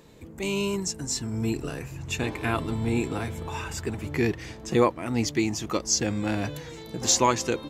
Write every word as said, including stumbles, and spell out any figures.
Beans and some meatloaf. Check out the meatloaf. Oh, it's going to be good. Tell you what, man, these beans have got some, uh, they're sliced up